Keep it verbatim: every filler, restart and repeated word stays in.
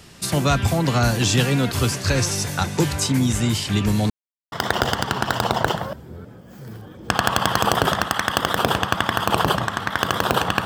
On va apprendre à gérer notre stress, à optimiser les moments.